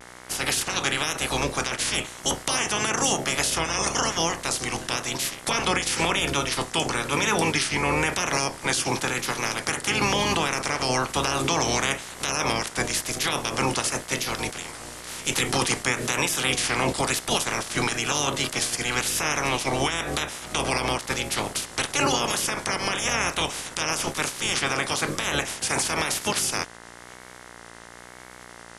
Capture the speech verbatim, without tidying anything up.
che sono derivati comunque dal C, o Python e Ruby, che sono a loro volta sviluppati in C. Quando Rich morì il dodici ottobre del duemilaundici non ne parlò nessun telegiornale, perché il mondo era travolto dal dolore dalla morte di Steve Jobs, avvenuta sette giorni prima. I tributi per Dennis Rich non corrisposero al fiume di lodi che si riversarono sul web dopo la morte di Jobs, perché l'uomo è sempre ammaliato dalla superficie, dalle cose belle, senza mai sforzare